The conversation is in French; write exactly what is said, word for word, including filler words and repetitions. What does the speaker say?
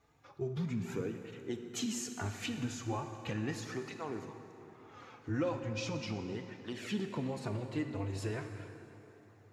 au bout d'une feuille et tisse un fil de soie qu'elle laisse flotter dans le vent. Lors d'une chaude journée, les fils commencent à monter dans les airs